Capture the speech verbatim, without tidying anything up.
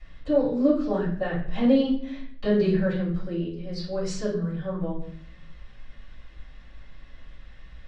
Don't look like that, Penny, Dundee heard him plead, his voice suddenly humble.